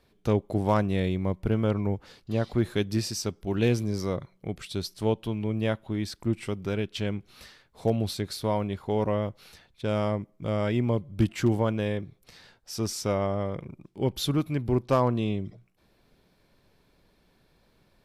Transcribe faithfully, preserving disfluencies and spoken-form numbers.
тълкования има. Примерно някои хадиси са полезни за обществото, но някои изключват, да речем, хомосексуални хора, а, а, има бичуване с а, абсолютни брутални